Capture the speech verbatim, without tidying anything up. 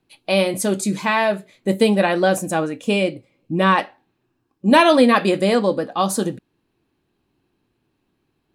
And so to have the thing that I love since I was a kid, not, not only not be available, but also to be